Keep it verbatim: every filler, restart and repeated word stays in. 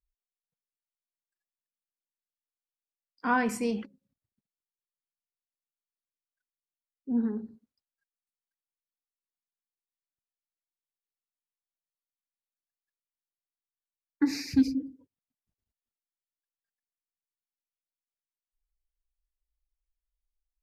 Ay, sí. Ujú.